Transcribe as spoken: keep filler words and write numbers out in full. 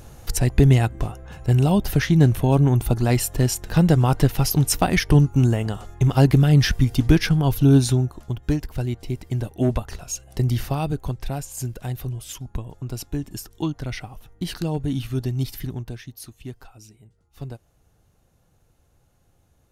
Zeit bemerkbar, denn laut verschiedenen Foren und Vergleichstests kann der Mate fast um zwei Stunden länger. Im Allgemeinen spielt die Bildschirmauflösung und Bildqualität in der Oberklasse, denn die Farbe, Kontrast sind einfach nur super und das Bild ist ultra scharf. Ich glaube, ich würde nicht viel Unterschied zu vier K sehen. Von der